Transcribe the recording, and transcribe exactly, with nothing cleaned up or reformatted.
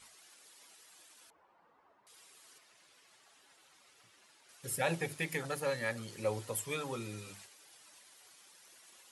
بس هل تفتكر مثلا يعني لو التصوير وال...